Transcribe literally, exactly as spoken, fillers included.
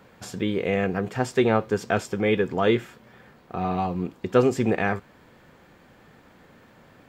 and I'm testing out this estimated life. Um, it doesn't seem to average.